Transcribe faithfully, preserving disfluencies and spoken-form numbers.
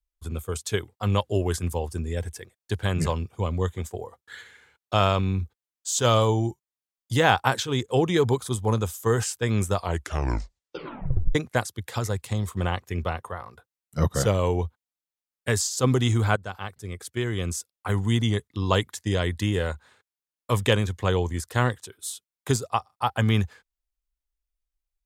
in the first two. I'm not always involved in the editing. Depends yeah. on who I'm working for. Um, so, yeah, actually, audiobooks was one of the first things that I kind of I think that's because I came from an acting background. Okay. So, as somebody who had that acting experience, I really liked the idea of getting to play all these characters. Because, I, I mean,